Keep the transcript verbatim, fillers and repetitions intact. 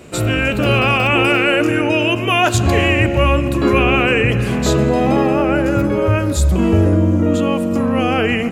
Stay time you must keep on trying. Smile and stop use of crying.